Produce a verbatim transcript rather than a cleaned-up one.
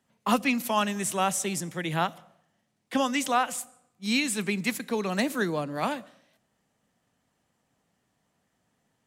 I've been finding this last season pretty hard. Come on, these last years have been difficult on everyone, right?